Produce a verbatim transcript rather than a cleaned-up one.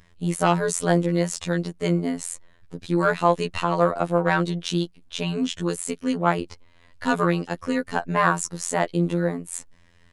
He saw her slenderness turn to thinness. The pure, healthy pallor of her rounded cheek changed to a sickly white, covering a clear-cut mask of set endurance.